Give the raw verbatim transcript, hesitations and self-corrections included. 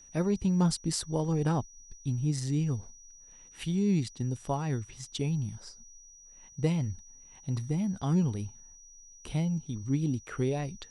Everything must be swallowed up in his zeal, fused in the fire of his genius. Then, and then only, can he really create.